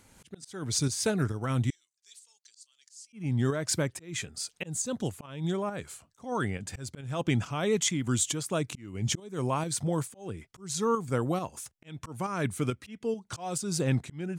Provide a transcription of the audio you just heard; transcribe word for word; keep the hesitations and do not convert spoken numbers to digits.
Management services centered around you. They focus on exceeding your expectations and simplifying your life. Corient has been helping high achievers just like you enjoy their lives more fully, preserve their wealth, and provide for the people, causes, and communities